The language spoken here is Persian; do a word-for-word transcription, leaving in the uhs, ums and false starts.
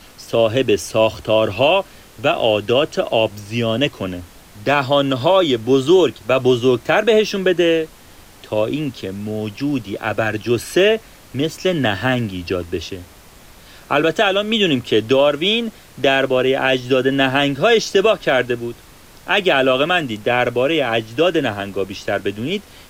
صاحب ساختارها و عادات آبزیانه کنه. دهانهای بزرگ و بزرگتر بهشون بده تا اینکه موجودی ابرجثه مثل نهنگ ایجاد بشه. البته الان میدونیم که داروین درباره اجداد نهنگ‌ها اشتباه کرده بود. اگه علاقه‌مندید درباره اجداد نهنگ‌ها بیشتر بدونید